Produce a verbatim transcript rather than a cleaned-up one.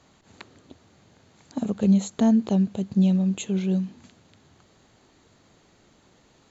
афганистан там под небом чужим